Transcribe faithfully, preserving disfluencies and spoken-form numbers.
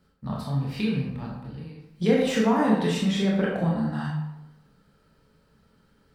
Not only feeling, but believe. Я відчуваю, точніше, я переконана.